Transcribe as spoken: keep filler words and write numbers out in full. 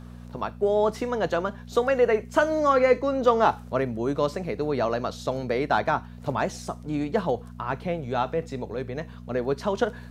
同埋過千蚊嘅獎品送俾你哋親愛嘅觀眾啊！我哋每個星期都會有禮物送俾大家，同埋喺十二月一號阿 Ken 與阿啤節目裏邊咧，我哋會抽出